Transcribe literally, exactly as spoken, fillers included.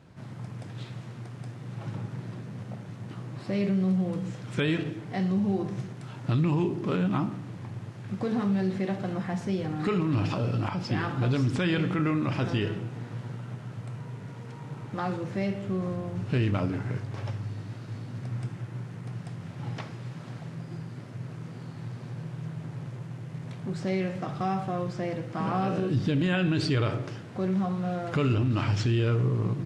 سير النهوض. سير النهوض. النهوض نعم. كلهم من الفرق النحاسية. كلهم نحاسية. ما دام سير كلهم نحاسية. معزوفات و... اي معزوفات. وسير الثقافة وسير التعاضد. جميع المسيرات كلهم كلهم نحاسية.